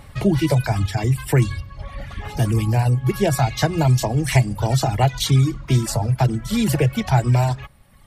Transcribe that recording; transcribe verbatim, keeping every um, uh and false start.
ผู้ที่ต้องการใช้ฟรีแต่หน่วยงานวิทยาศาสตร์ชั้นนำสองแห่งของสหรัฐชี้ปีสองพันยี่สิบเอ็ดที่ผ่านมา